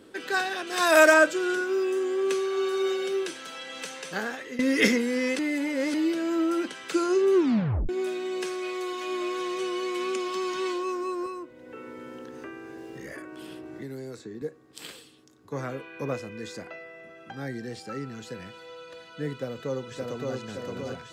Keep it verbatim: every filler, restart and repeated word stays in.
必ず会いに行く。井上陽水で小春おばさんでした。マギでした。いいね押してね。できたら登録したら友達になってください。